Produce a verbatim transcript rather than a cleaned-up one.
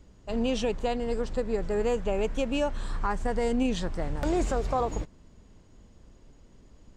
nižoj ceni nego što je bio. devedeset devet je bio, a sada je niža cena. Nisam skoro